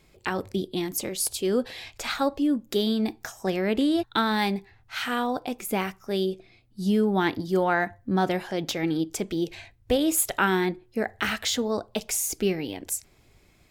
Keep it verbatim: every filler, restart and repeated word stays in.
out the answers to, to help you gain clarity on how exactly you want your motherhood journey to be based on your actual experience.